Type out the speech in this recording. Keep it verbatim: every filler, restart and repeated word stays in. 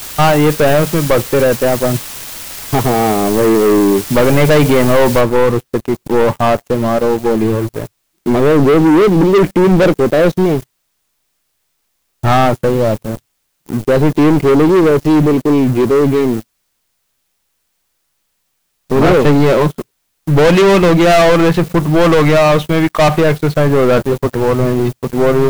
हाँ ये तो है, उसमें बगते रहते हैं अपन। हाँ वही वही बगने का ही गेम है वो, बगो और उससे किक, वो हाथ से मारो गोली होल पे, मगर वो भी ये बिल्कुल टीम वर्क होता है उसमें। हाँ सही बात है, जैसी टीम खेलेगी वैसी ही बिल्कुल जीतोगे गेम। तो सही है। उस वॉलीबॉल हो गया और जैसे फुटबॉल हो गया, उसमें भी काफी एक्सरसाइज हो जाती है। फुटबॉल में भी फुटबॉल भी